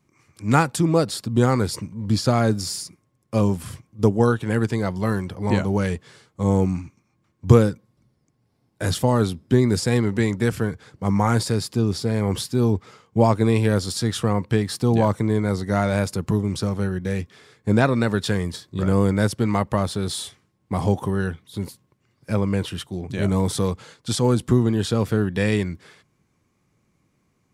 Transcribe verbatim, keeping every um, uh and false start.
Not too much, to be honest, besides of the work and everything I've learned along yeah. the way. Um, but as far as being the same and being different, my mindset's still the same. I'm still walking in here as a six-round pick, still yeah. walking in as a guy that has to prove himself every day. And that'll never change, you right. know, and that's been my process my whole career since elementary school, yeah. you know. So just always proving yourself every day. And